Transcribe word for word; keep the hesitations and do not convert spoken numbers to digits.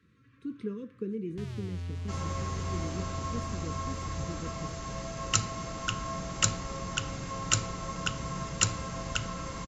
Toute l'Europe connaît les inclinations pacifiques et les vertus conciliatrices de votre esprit.